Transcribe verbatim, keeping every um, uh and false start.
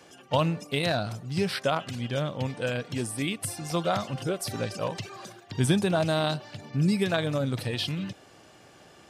On Air. Wir starten wieder und äh, ihr seht's sogar und hört's vielleicht auch. Wir sind in einer niegelnagelneuen Location.